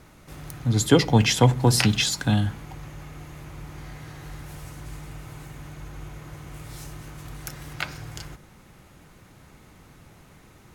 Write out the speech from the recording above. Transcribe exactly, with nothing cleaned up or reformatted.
Застежка у часов классическая.